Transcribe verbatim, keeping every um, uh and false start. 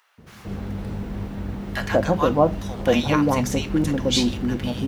แต่ถ้าเกิดว่าผมพยายามเซ็กซี่มันจะดูชีพนะพี่